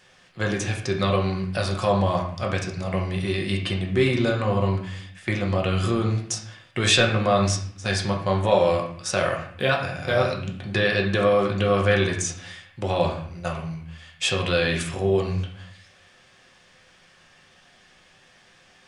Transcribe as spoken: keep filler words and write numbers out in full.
väldigt häftigt när de, alltså kameraarbetet när de gick in i bilen och de filmade runt. Då kände man sig som att man var Sarah. Ja, ja. Det, det, var, det var väldigt bra när de körde ifrån